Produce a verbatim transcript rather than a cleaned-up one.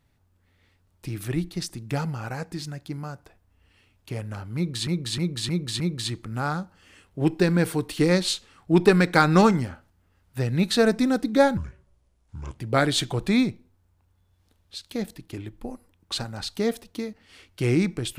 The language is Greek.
Τη βρήκε στην κάμαρά της να κοιμάται και να μην ξυ, ξυ, ξυ, ξυ, ξυπνά ούτε με φωτιές ούτε με κανόνια. Δεν ήξερε τι να την κάνει. Να την πάρει σηκωτή. Σκέφτηκε λοιπόν, ξανασκέφτηκε και είπε